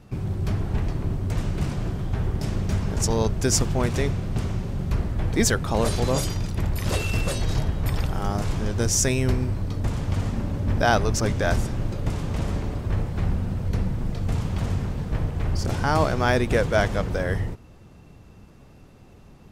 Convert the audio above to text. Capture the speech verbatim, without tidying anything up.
That's a little disappointing. These are colorful though. Uh, they're the same. That looks like death. So how am I to get back up there?